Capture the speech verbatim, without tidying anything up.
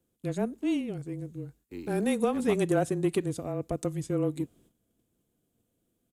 Ya kan? Ih, masih inget gue. Nah ini gue masih ngejelasin dikit nih soal patofisiologi.